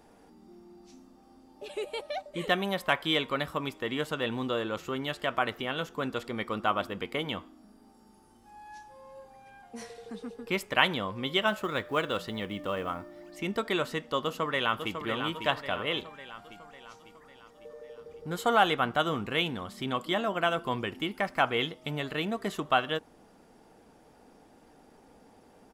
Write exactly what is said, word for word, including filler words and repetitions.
Y también está aquí el conejo misterioso del mundo de los sueños que aparecía en los cuentos que me contabas de pequeño. Qué extraño, me llegan sus recuerdos, señorito Evan. Siento que lo sé todo sobre el anfitrión y Cascabel. No solo ha levantado un reino, sino que ha logrado convertir Cascabel en el reino que su padre